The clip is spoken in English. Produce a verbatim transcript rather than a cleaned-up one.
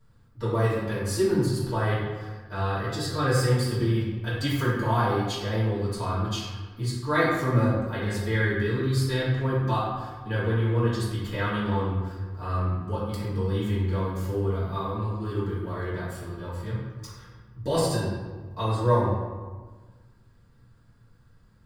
the way that Ben Simmons has played, uh, it just kind of seems to be a different guy each game all the time, which is great from a, I guess, variability standpoint, but you know, when you want to just be counting on um, what you can believe in going forward, I'm a little bit worried about Philadelphia. Boston, I was wrong.